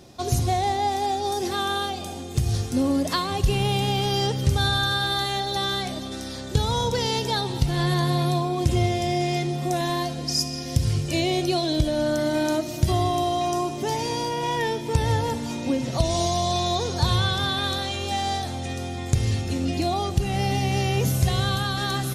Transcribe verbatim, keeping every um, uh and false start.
Held high, Lord, I give my life, knowing I'm found in Christ, in your love forever, with all I am, in your grace I